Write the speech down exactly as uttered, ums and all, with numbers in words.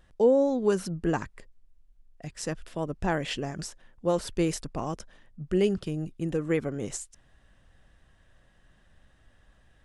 All was black, except for the parish lamps, well spaced apart, blinking in the river mist.